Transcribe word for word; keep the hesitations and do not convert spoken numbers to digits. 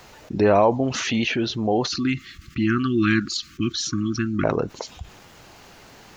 The album features mostly piano-led pop songs and ballads.